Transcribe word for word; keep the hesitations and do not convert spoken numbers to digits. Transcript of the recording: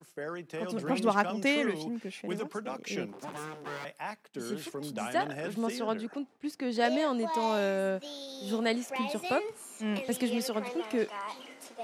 Quand, quand je dois raconter le film que je fais les autres, et, et c'est fou que tu dis ça, je m'en suis rendu compte plus que jamais en étant euh, journaliste culture pop, mm. parce que je me suis rendu compte que